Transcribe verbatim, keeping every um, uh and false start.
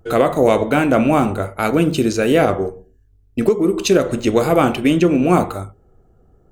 kabaka wa Buganda Mwanga ahabw'enyikiriza yaabo nigwe guri kukira kugibwaho abantu bingi omu mwaka.